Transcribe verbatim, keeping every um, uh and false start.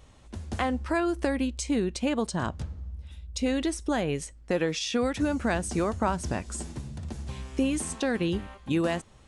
and Pro thirty-two Tabletop, two displays that are sure to impress your prospects. These sturdy U S